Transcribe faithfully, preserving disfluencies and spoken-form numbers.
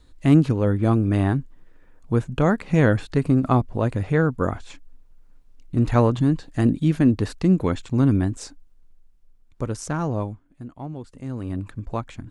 angular young man with dark hair sticking up like a hairbrush, intelligent and even distinguished lineaments, but a sallow and almost alien complexion.